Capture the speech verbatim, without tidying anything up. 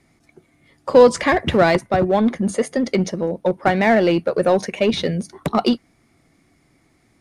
Chords characterized by one consistent interval, or primarily but with altercations, are equal.